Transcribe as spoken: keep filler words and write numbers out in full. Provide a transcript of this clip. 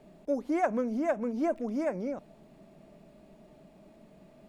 กูเฮี้ยมึงเฮี้ยมึงเฮี้ยกูเฮี้ยอย่างนี้เหรอ